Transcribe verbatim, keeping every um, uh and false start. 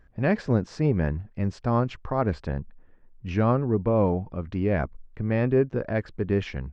An excellent seaman and staunch Protestant, Jean Ribaut of Dieppe, commanded the expedition.